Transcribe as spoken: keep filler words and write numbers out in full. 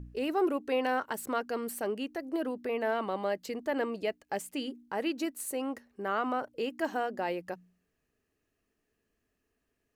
एवं रूपेण अस्माकं सङ्गीतज्ञरूपेण मम चिन्तनं यत् अस्ति अरिजित् सिङ्ग् नाम एकः गायकः